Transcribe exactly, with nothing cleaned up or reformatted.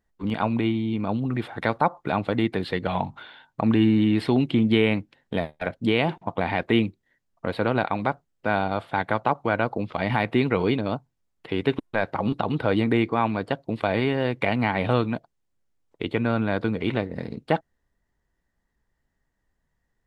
Ví dụ như ông đi mà ông muốn đi phà cao tốc là ông phải đi từ Sài Gòn, ông đi xuống Kiên Giang là Rạch Giá hoặc là Hà Tiên, rồi sau đó là ông bắt à, phà cao tốc qua đó cũng phải hai tiếng rưỡi nữa, thì tức là tổng tổng thời gian đi của ông là chắc cũng phải cả ngày hơn đó. Thì cho nên là tôi nghĩ là chắc